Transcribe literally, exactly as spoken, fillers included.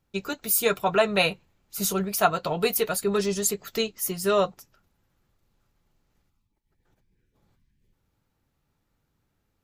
écoute, puis s'il y a un problème, ben, c'est sur lui que ça va tomber, tu sais, parce que moi, j'ai juste écouté ses ordres.